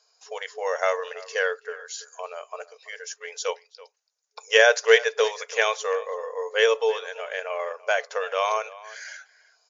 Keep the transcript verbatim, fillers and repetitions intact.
forty-four, however many characters on a on a computer screen. So yeah, it's great that those accounts are, are, are available and are, and are back turned on.